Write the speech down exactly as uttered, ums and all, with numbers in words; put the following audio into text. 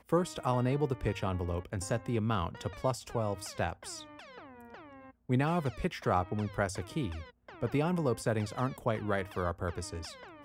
First, I'll enable the pitch envelope and set the amount to plus twelve steps. We now have a pitch drop when we press a key, but the envelope settings aren't quite right for our purposes.